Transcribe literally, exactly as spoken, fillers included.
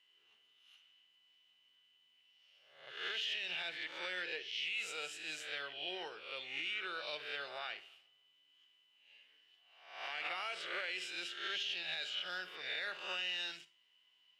Christian has declared that Jesus is their Lord, the leader of their life. By God's grace, this Christian has turned from their plans